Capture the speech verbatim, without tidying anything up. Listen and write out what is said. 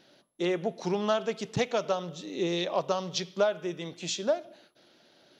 E, bu kurumlardaki tek adam e, adamcıklar dediğim kişiler